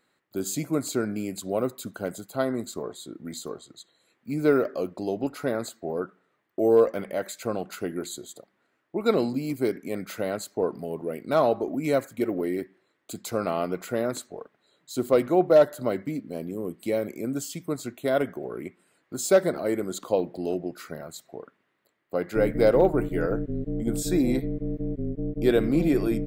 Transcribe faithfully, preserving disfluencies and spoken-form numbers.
The sequencer needs one of two kinds of timing sources, resources, either a global transport or an external trigger system. We're going to leave it in transport mode right now, but we have to get a way to turn on the transport. So if I go back to my beep menu, again in the sequencer category, the second item is called global transport. If I drag that over here, you can see it immediately